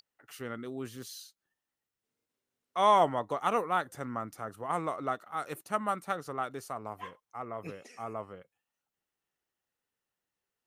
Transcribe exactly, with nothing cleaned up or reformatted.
action, and it was just, oh my god, I don't like ten man tags, but I love like I, if ten man tags are like this, I love it. I love it. I love it.